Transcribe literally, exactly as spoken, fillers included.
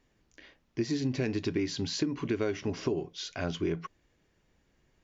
This is intended to be some simple devotional thoughts as we approach.